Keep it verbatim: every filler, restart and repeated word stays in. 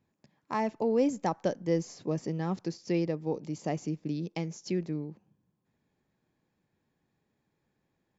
I have always doubted this was enough to sway the vote decisively and still do